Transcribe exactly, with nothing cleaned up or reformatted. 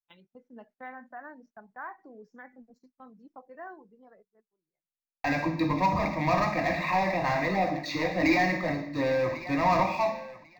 يعني تحس انك فعلا فعلا استمتعت وسمعت موسيقى نظيفة كده والدنيا بقت زي الفل يعني. انا كنت بفكر في مره، كان اخر حاجه كان عاملها كنت شايفها ليه يعني، كانت آه، كنت ناوي اروحها.